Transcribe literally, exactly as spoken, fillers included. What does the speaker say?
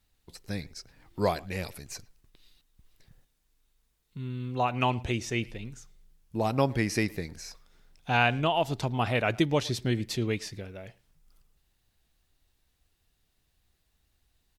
things right now, Vincent? Mm, like non-P C things. Like non-P C things. Uh, not off the top of my head. I did watch this movie two weeks ago, though.